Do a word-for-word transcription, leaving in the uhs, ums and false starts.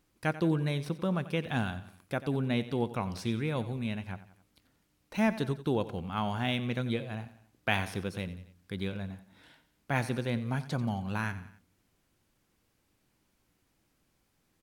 การ์ตูนในซูเปอร์มาร์เก็ตอ่าการ์ตูนในตัวกล่องซีเรียลพวกนี้นะครับแทบจะทุกตัวผมเอาให้ไม่ต้องเยอะนะ แปดสิบเปอร์เซ็นต์ ก็เยอะแล้วนะ แปดสิบเปอร์เซ็นต์ มักจะมองล่าง